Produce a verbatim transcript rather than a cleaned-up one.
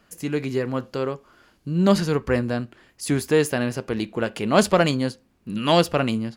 estilo de Guillermo del Toro, no se sorprendan si ustedes están en esa película que no es para niños, no es para niños,